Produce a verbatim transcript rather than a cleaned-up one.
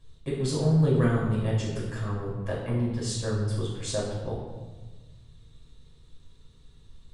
It was only round the edge of the cone that any disturbance was perceptible.